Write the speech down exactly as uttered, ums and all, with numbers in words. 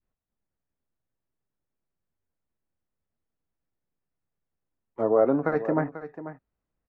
Agora não vai ter mais.